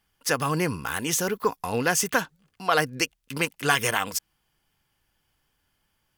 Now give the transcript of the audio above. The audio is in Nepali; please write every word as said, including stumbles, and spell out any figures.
चबाउने मानिसहरूको औँलासित मलाई दिकमिक लागेर आउँछ।